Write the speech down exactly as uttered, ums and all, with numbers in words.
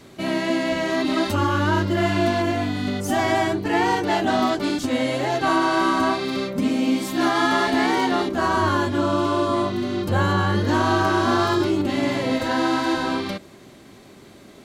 E mio padre sempre me lo diceva, di stare lontano dalla